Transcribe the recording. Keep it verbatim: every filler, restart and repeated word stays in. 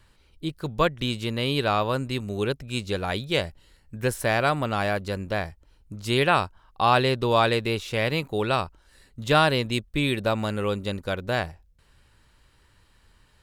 इक बड्डी जनेही रावण दी मूरत गी जलाइयै दसैह्‌रा मनाया जंदा ऐ, जेह्‌ड़ा आले-दोआले दे शैह्‌रें कोला ज्हारें दी भीड़ दा मनोरंजन करदा ऐ।